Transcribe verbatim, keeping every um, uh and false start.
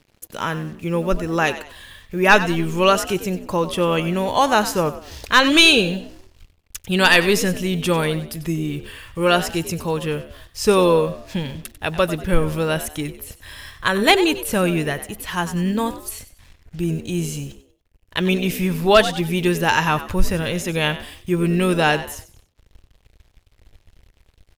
and you know what they like. We have the roller skating culture, you know, all that stuff. And me, you know, I recently joined the roller skating culture. So hmm, I bought a pair of roller skates. And let me tell you that it has not been easy. I mean, if you've watched the videos that I have posted on Instagram, you will know that